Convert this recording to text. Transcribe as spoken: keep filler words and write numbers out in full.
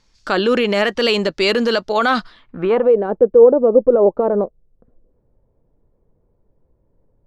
கல்லூரி நேரத்துல இந்த பேருந்துல போனா வியர்வை நாத்தத்தோட வகுப்புல உட்காரணும்.